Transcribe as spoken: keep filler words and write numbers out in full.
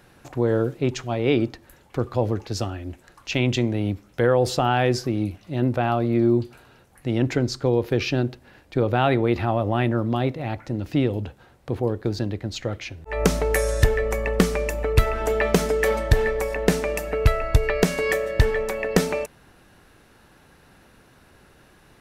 Software H Y eight for culvert design, changing the barrel size, the end value, the entrance coefficient to evaluate how a liner might act in the field before it goes into construction.